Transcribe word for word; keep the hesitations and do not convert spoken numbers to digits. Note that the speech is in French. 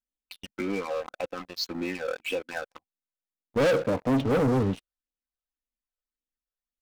qui peut euh, atteindre des sommets euh, jamais atteints. Ouais, par contre, ouais, ouais.